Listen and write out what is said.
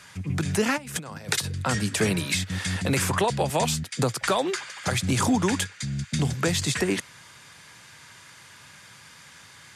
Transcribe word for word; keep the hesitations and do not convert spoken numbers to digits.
bedrijf nou hebt aan die trainees. En ik verklap alvast, dat kan, als je het niet goed doet, nog best eens tegen.